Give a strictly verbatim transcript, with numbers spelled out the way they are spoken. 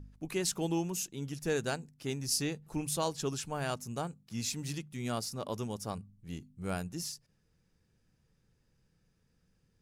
Bu kez konuğumuz İngiltere'den, kendisi kurumsal çalışma hayatından girişimcilik dünyasına adım atan bir mühendis.